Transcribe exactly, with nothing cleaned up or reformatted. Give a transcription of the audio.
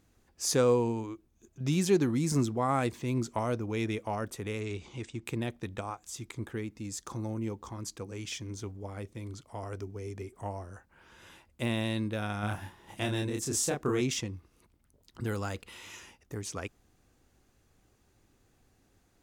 So these are the reasons why things are the way they are today. If you connect the dots, you can create these colonial constellations of why things are the way they are. And uh, and then it's a separation. They're like, there's like